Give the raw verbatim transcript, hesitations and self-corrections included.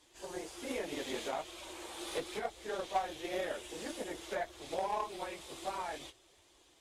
when they see any of these ducts, it just purifies the air. So you can expect long lengths of time